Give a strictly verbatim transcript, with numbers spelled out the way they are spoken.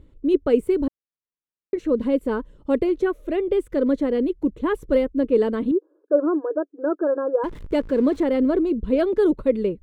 मी पैसे भर शोधायचा हॉटेलच्या फ्रंट डेस्क कर्मचाऱ्यांनी कुठलाच प्रयत्न केला नाही तेव्हा मदत न करणाऱ्या त्या कर्मचाऱ्यांवर मी भयंकर उखडले.